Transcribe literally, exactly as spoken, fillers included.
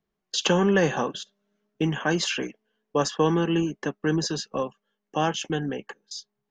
Stoneleigh House, in High Street, was formerly the premises of parchment makers.